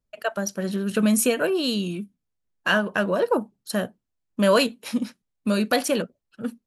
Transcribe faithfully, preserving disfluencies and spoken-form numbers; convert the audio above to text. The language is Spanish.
capaz, para eso yo me encierro y hago, hago algo. O sea, me voy, me voy para el cielo.